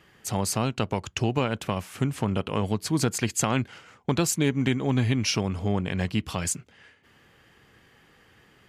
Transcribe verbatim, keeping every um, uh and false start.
Das Haushalt ab Oktober etwa fünfhundert Euro zusätzlich zahlen und das neben den ohnehin schon hohen Energiepreisen.